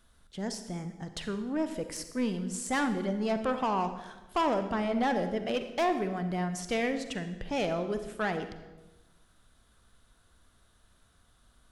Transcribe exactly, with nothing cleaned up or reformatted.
Just then a terrific scream sounded in the upper hall, followed by another that made everyone downstairs turn pale with fright.